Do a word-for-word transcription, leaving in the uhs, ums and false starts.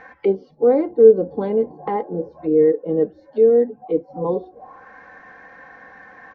It spread through the planet's atmosphere and obscured its most